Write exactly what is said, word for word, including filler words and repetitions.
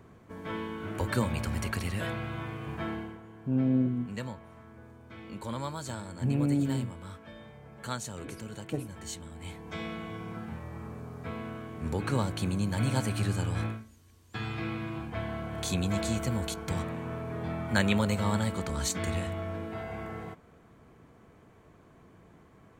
僕を認めてくれる。うん。でもこのままじゃ何もできないまま感謝を受け取るだけになってしまうね。僕は君に何ができるだろう。君に聞いてもきっと何も願わないことは知ってる。